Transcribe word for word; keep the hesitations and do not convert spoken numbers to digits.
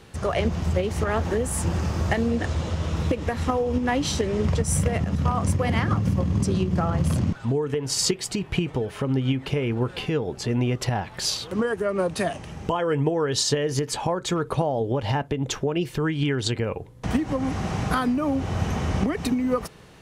Got empathy for others, and I think the whole nation, just their hearts went out for, to you guys. More than sixty people from the U K were killed in the attacks. America under attack. Byron Morris says it's hard to recall what happened twenty-three years ago. People I know went to New York.